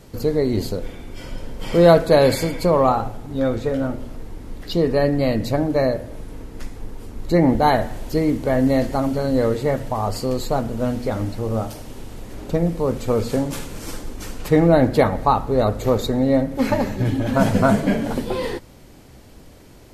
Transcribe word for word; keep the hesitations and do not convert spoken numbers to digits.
这个意思。不要再是走了，有些人现在年轻的近代这一百年当中，有些法师算不能讲出了，听不出声，听人讲话不要出声音。